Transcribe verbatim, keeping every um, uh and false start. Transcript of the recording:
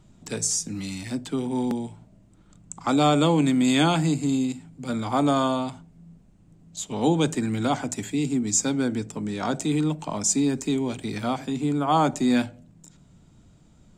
تسميته على لون مياهه بل على صعوبة الملاحة فيه بسبب طبيعته القاسية ورياحه العاتية.